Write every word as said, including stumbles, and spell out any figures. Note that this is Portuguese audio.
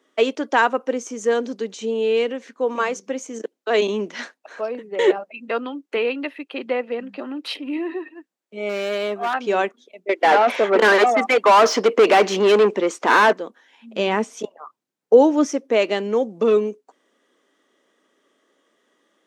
Aí tu estava precisando do dinheiro e ficou mais Sim. precisando ainda. Pois é, além de eu não ter, ainda fiquei devendo que eu não tinha. É, Ó, pior amiga. que é verdade. Nossa, eu vou te Não, esse falar. negócio de pegar dinheiro emprestado é Uhum. assim, ó. Ou você pega no banco